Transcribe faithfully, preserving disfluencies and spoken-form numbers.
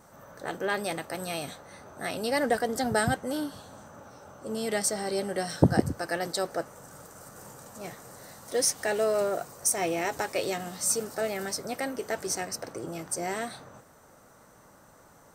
Pelan-pelan ya nekannya ya. Nah ini kan udah kenceng banget nih. Ini udah seharian udah nggak bakalan copot ya. Terus kalau saya pakai yang simple ya, maksudnya kan kita bisa seperti ini aja.